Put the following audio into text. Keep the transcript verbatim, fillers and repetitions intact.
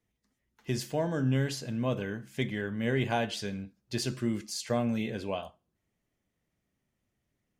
His former nurse and mother figure Mary Hodgson disapproved strongly as well.